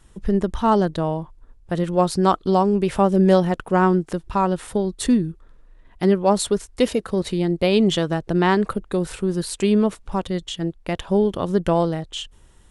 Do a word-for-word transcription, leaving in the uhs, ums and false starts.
opened the parlor door, but it was not long before the mill had ground the parlor full too, and it was with difficulty and danger that the man could go through the stream of pottage and get hold of the door latch.